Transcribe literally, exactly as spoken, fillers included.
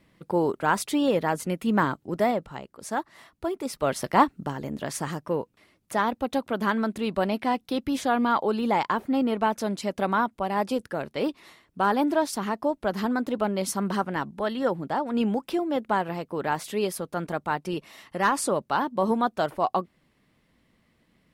को राष्ट्रिय राजनीतिमा उदय भएको छ पैंतिस वर्षका बालेन्द्र शाहको। चार पटक प्रधानमन्त्री बनेका केपी शर्मा ओलीलाई आफ्नै निर्वाचन क्षेत्रमा पराजित गर्दै बालेन्द्र शाहको प्रधानमन्त्री बन्ने सम्भावना बलियो हुँदा उनी मुख्य उम्मेद्वार रहेको राष्ट्रिय स्वतन्त्र पार्टी रासोपा बहुमततर्फ